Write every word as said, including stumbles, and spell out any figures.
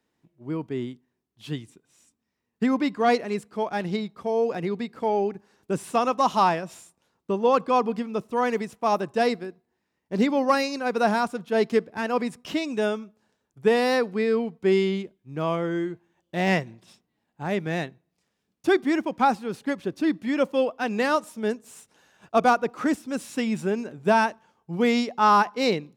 will be Jesus. He will be great, and he's call, and he call and he will be called the Son of the Highest. The Lord God will give him the throne of his father David, and he will reign over the house of Jacob, and of his kingdom there will be no end. Amen. Two beautiful passages of Scripture, two beautiful announcements about the Christmas season that we are in.